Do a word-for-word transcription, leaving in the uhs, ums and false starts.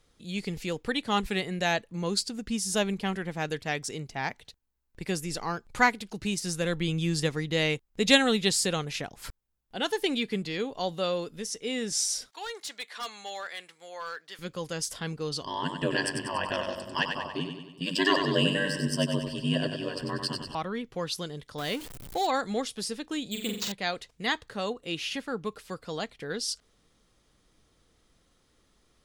you can feel pretty confident in that most of the pieces I've encountered have had their tags intact, because these aren't practical pieces that are being used every day. They generally just sit on a shelf. Another thing you can do, although this is going to become more and more difficult as time goes on. Don't ask me how I got hold of my copy. You can check out Lehner's Encyclopedia of U S Marks on Pottery, Porcelain, and Clay. Or, more specifically, you can check out NAPCO, a Schiffer book for collectors.